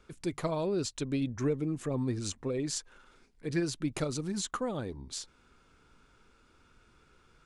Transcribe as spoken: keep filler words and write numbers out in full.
If Tikal is to be driven from his place, it is because of his crimes.